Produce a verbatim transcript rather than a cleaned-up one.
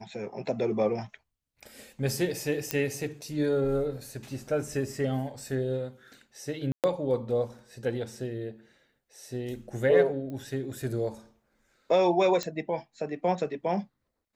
on, se, on tape dans le ballon. Mais c'est, c'est, c'est, ces, petits, euh, ces petits stades, c'est, c'est, en, c'est, c'est indoor ou outdoor? C'est-à-dire, c'est, c'est couvert euh, ou, ou, c'est, ou c'est dehors? euh, Ouais, ouais, ça dépend. Ça dépend, ça dépend.